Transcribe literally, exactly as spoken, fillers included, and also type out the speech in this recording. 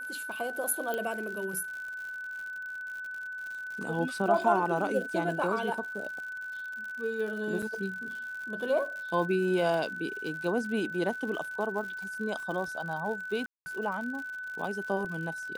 في حياتي أصلًا إلا بعد ما اتجوزت. هو بصراحة وبيعتبر على رأيِك يعني بيرسمِك الجواز على بيفك بير بُصّي، بتقولي إيه؟ هو بي بي الجواز بي بيرتّب الأفكار برضه، تحسّي إن هي خلاص أنا أهو في بيت مسؤولة عنّه وعايزة أطوّر من نَفْسي.